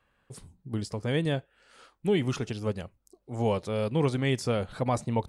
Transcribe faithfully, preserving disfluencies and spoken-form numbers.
были столкновения, ну и вышло через два дня. Вот, ну, разумеется, Хамас не мог